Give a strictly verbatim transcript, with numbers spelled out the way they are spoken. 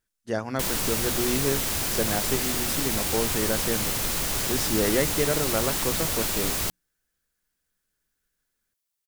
Ya es una cuestión que tú dices, se me hace difícil y no puedo seguir haciendo. Entonces, si ella quiere arreglar las cosas, pues que